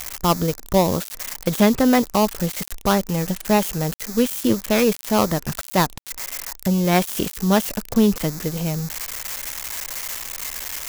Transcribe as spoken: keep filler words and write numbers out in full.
public balls, a gentleman offers his partner refreshments which she very seldom accepts, unless she is much acquainted with him.